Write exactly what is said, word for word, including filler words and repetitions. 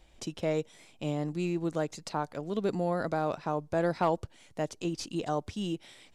T K, and we would like to talk a little bit more about how BetterHelp, that's H E L P,